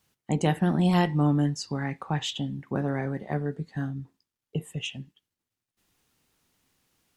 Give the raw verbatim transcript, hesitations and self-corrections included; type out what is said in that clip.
I definitely had moments where I questioned whether I would ever become efficient.